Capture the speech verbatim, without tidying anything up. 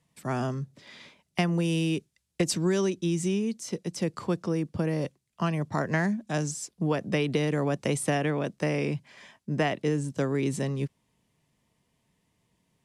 from. And we, it's really easy to, to quickly put it on your partner as what they did or what they said or what they, that is the reason you